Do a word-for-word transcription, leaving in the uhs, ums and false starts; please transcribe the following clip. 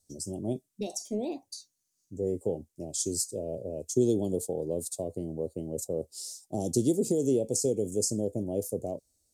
Isn't that right? That's correct. Very cool. Yeah, she's uh, uh, truly wonderful. I love talking and working with her. Uh, did you ever hear the episode of This American Life about